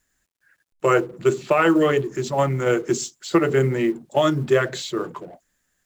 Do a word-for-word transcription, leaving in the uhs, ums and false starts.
but the thyroid is on the is sort of in the on deck circle.